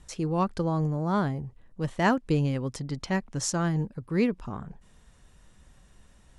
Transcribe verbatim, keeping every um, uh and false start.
He walked along the line without being able to detect the sign agreed upon.